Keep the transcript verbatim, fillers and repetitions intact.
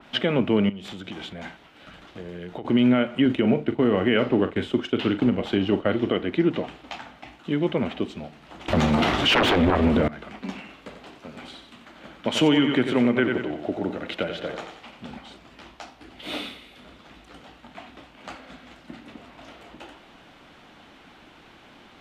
試験の導入に続きですね、えー、国民が勇気を持って声を上げ、野党が結束して取り組めば政治を変えることができるということの一つのあの挑戦になるのではないかなと思います。まあ、そういう結論が出ることを心から期待したいと思います。